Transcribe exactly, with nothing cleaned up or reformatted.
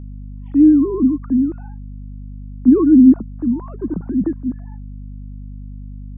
中央の国は夜になっても暖かいですね。